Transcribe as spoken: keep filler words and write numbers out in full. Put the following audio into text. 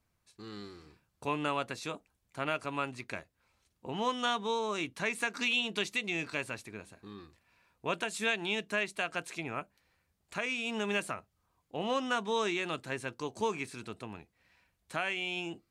うん、こんな私を田中卍会おもんなボーイ対策委員として入会させてください、うん、私は入隊した暁には隊員の皆さんおもんなボーイへの対策を講義するとともに隊員